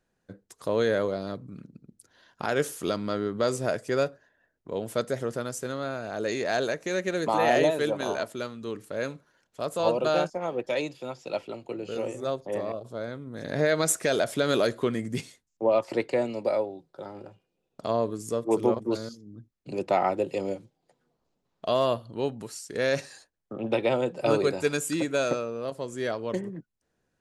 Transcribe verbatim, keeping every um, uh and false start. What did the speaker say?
كانت قوية أوي. أنا ب- عارف لما بزهق كده بقوم فاتح روتانا سينما، ألاقيه قلقة كده كده بتلاقي مع أي فيلم لازم من اه. الأفلام دول، فاهم؟ هو فتقعد روتانا بقى. السينما بتعيد في نفس الافلام كل شويه بالظبط يعني. اه، فاهم، هي ماسكة الأفلام الأيكونيك دي. وافريكانو بقى والكلام ده. اه بالظبط، اللي هو وبوبوس فاهم. بتاع عادل امام. اه بوبوس، ياه. ده جامد انا قوي ده. كنت ناسيه، ده ده فظيع برضه.